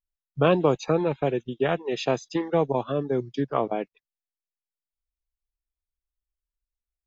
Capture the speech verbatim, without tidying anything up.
من با چند نفر دیگر نشستیم را با هم به وجود آوردیم.